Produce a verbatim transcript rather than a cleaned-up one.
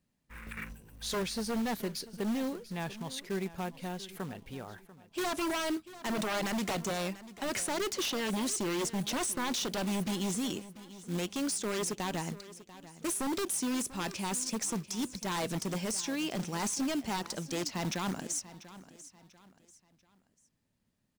Sources and Methods, the new national security podcast from N P R. Hey everyone, I'm Adora Nandugade. I'm excited to share a new series we just launched at W B E Z, Making Stories Without End. This limited series podcast takes a deep dive into the history and lasting impact of daytime dramas.